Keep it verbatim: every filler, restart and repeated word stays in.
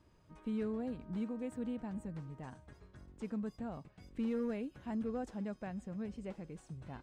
브이오에이 미국의 소리 방송입니다. 지금부터 브이오에이 한국어 저녁 방송을 시작하겠습니다.